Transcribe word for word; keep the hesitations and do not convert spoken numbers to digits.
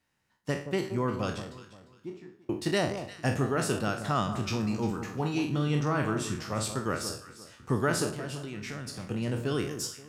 that fit your budget. Today at Progressive dot com to join the over twenty-eight million drivers who trust Progressive. Progressive Casualty Insurance Company and Affiliates.